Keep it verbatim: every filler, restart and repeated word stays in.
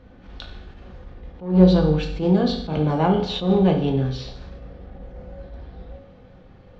Fulles agostines per Nadal són gallines.